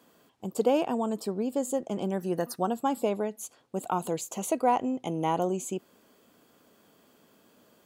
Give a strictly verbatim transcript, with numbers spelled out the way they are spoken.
And today I wanted to revisit an interview that's one of my favorites with authors Tessa Gratton and Natalie C.